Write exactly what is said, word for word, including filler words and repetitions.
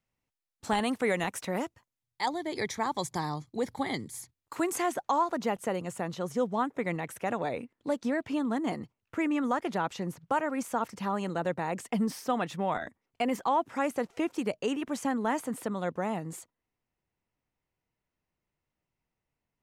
Planning for your next trip? Elevate your travel style with Quince. Quince has all the jet-setting essentials you'll want for your next getaway, like European linen, premium luggage options, buttery soft Italian leather bags, and so much more. And is all priced at fifty to eighty percent less than similar brands.